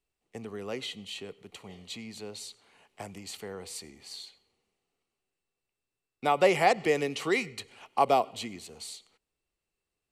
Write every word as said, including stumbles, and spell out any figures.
in the relationship between Jesus and these Pharisees. Now, they had been intrigued about Jesus.